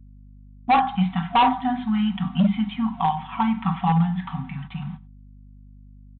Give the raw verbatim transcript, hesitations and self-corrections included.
What is the fastest way to Institute of High Performance Computing?